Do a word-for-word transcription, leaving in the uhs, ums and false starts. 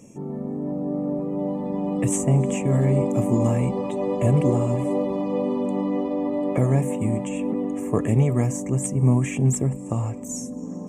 a sanctuary of light and love, a refuge for any restless emotions or thoughts